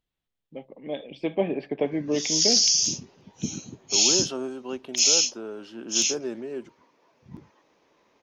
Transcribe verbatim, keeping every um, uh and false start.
D'accord. Mais je sais pas, est-ce que t'as vu Breaking Bad? Oui, j'avais vu Breaking Bad, euh, j'ai j'ai bien aimé.